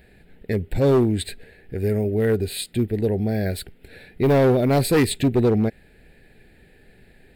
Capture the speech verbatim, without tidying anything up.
imposed if they don't wear the stupid little mask. You know, and I say stupid little mask.